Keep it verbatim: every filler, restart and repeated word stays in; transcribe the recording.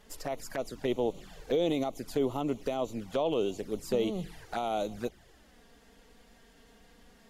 Tax cuts for people earning up to two hundred thousand dollars. It would see mm. uh, the